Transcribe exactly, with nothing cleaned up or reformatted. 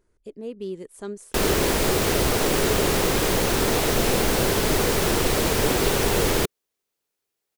It may be that some